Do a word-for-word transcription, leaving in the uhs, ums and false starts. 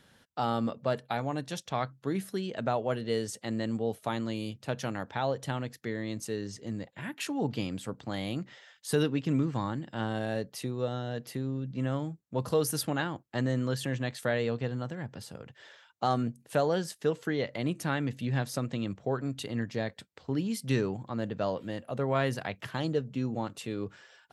Um, but I want to just talk briefly about what it is, and then we'll finally touch on our Pallet Town experiences in the actual games we're playing, so that we can move on uh, to uh, to you know we'll close this one out, and then listeners, next Friday you'll get another episode. Um, fellas, feel free at any time if you have something important to interject, please do on the development. Otherwise, I kind of do want to